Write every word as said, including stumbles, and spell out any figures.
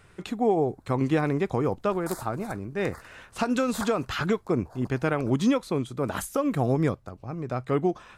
키고 경기하는 게 거의 없다고 해도 과언이 아닌데 산전수전 다 겪은 이 베테랑 오진혁 선수도 낯선 경험이었다고 합니다. 결국